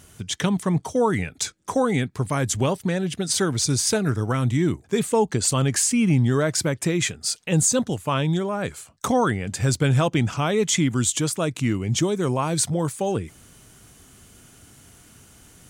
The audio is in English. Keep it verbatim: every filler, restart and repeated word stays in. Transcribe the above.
Come from Corient. Corient provides wealth management services centered around you. They focus on exceeding your expectations and simplifying your life. Corient has been helping high achievers just like you enjoy their lives more fully.